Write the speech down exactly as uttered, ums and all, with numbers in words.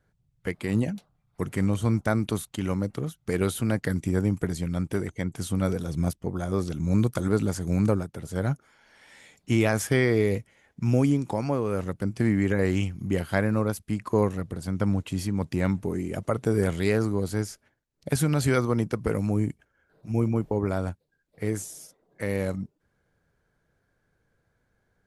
pequeña, porque no son tantos kilómetros, pero es una cantidad impresionante de gente, es una de las más pobladas del mundo, tal vez la segunda o la tercera, y hace muy incómodo de repente vivir ahí. Viajar en horas pico representa muchísimo tiempo y aparte de riesgos, es, es una ciudad bonita, pero muy, muy, muy poblada. Es, eh,